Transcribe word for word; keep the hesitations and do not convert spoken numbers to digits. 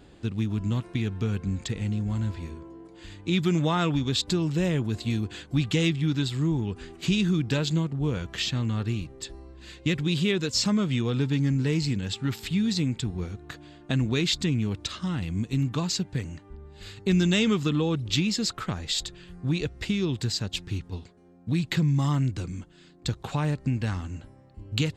that we would not be a burden to any one of you. Even while we were still there with you, we gave you this rule: he who does not work shall not eat. Yet we hear that some of you are living in laziness, refusing to work, and wasting your time in gossiping. In the name of the Lord Jesus Christ, we appeal to such people. We command them to quieten down, get